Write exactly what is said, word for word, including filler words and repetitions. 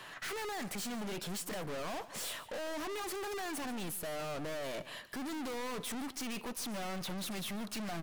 하나만 드시는 분들이 계시더라고요. 어, 한 명 생각나는 사람이 있어요. 네, 그분도 중국집이 꽂히면 점심에 중국집만